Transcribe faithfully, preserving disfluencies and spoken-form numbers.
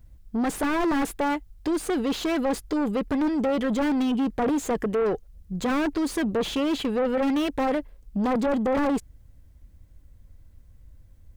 मसाल आस्तै, तुस विशे वस्तु विपणन दे रुझानें गी पढ़ी सकदे ओ, जां तुस बशेश विवरणें पर नजर दड़ाई सकदे ओ।